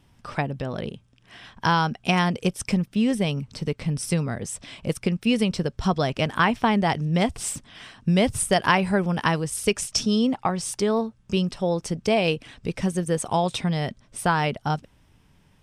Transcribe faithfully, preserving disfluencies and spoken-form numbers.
credibility. Um, and it's confusing to the consumers. It's confusing to the public. And I find that myths, myths that I heard when I was sixteen are still being told today because of this alternate side of